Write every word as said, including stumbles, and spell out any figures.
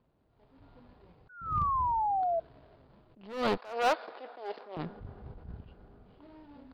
Джой, казахские песни.